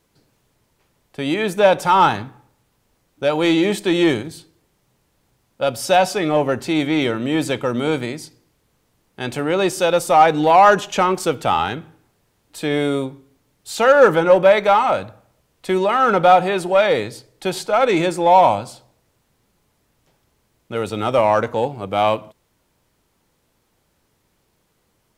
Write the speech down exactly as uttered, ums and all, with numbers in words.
to use that time that we used to use obsessing over T V or music or movies, and to really set aside large chunks of time to serve and obey God, to learn about His ways, to study His laws. There was another article about